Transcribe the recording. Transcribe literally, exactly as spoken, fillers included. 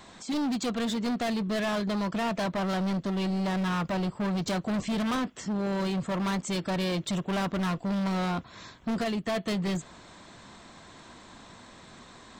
Vicepreședinta liberal-democrată a Parlamentului, Liliana Palihovici, a confirmat o informație care circula până acum în calitate de